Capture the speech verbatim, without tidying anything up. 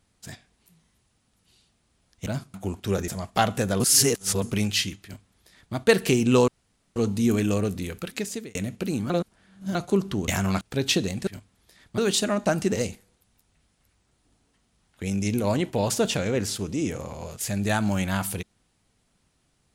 Sì. Era una cultura di ma parte dallo stesso principio. Ma perché il loro Dio è il loro Dio? Perché si viene prima da una cultura, hanno una precedente, ma dove c'erano tanti dei. Quindi ogni posto aveva il suo Dio. Se andiamo in Africa,